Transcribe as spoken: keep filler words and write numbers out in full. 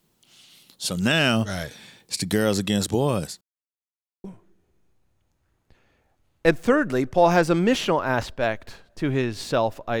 So now right. it's the girls against boys. And thirdly, Paul has a missional aspect to his self-identity.